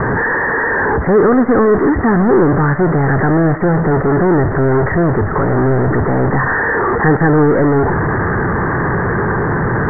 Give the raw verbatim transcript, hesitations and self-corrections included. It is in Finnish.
Ei olisi ollut yhtään hullumpaa siteerata myös joidenkin tunnettujen kriitikkojen mielipiteitä. Hän sanoi ennen